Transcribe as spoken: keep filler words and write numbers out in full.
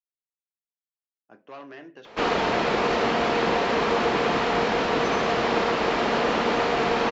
Actualment és